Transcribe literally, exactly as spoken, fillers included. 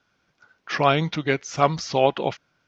trying to get some sort of